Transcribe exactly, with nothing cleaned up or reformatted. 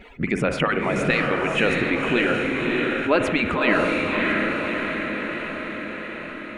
because I started my statement with just to be clear. Let's be clear.